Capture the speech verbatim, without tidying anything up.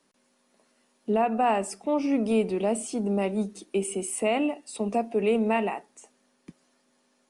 La base conjuguée de l'acide malique et ses sels sont appelés malates.